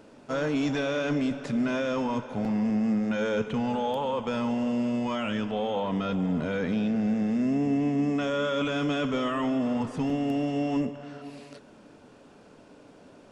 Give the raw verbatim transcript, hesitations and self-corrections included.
أَإِذَا مِتْنَا وَكُنَّا تُرَابًا وَعِظَامًا أَإِنَّا لَمَبْعُوثُونَ